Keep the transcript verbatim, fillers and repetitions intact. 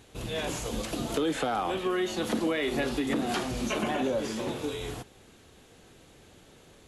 Philly foul. Liberation of Kuwait has begun. Yes.